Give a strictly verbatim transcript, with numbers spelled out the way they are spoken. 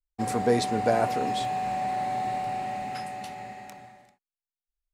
for basement bathrooms.